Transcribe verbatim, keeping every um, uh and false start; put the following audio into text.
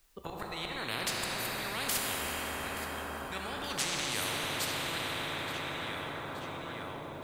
Over the internet from your iPhone. The mobile G D O